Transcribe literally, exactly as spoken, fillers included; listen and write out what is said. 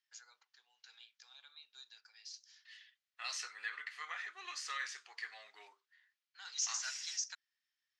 jogar Pokémon também, então era meio doido da cabeça. Nossa, eu me lembro que foi uma revolução esse Pokémon Go. Não, e você Nossa. sabe que eles